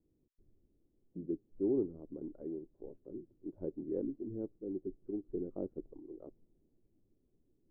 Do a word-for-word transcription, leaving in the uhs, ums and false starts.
Die Sektionen haben einen eigenen Vorstand und halten jährlich im Herbst eine Sektionsgeneralversammlung ab.